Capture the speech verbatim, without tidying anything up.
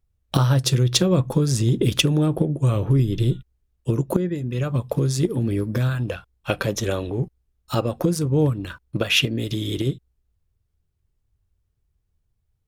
Aha kiro ky'abakozi eky'omwaka ogwahwire orikwebembera abakozi omu Uganda akagira ngu abakozi boona bashemereire